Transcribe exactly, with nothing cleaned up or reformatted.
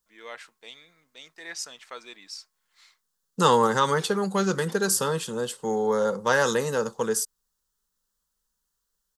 E eu acho bem, bem interessante fazer isso. Não, é, realmente é uma coisa bem interessante, né? Tipo, é, vai além da da coleção.